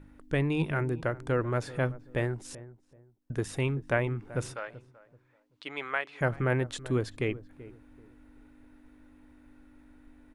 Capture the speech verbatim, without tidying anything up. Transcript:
Penny and the doctor must have been at the same time as I. Jimmy might have managed to escape.